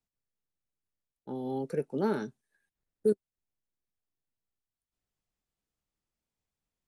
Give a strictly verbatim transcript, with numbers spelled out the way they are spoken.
어 그랬구나. 그